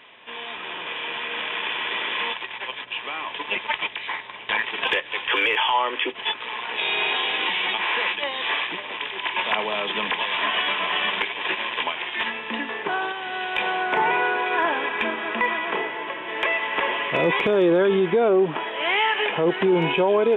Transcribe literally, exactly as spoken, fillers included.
that commit harm to. Bow Wow's gonna. Okay, there you go. Hope you enjoyed it.